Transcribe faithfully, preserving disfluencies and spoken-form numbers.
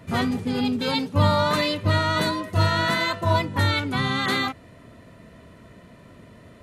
คำคืนเดือนคล้อย